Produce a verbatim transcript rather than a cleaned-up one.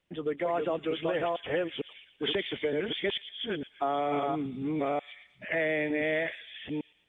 to the guys I've just let have the sex offenders, um, uh, and uh,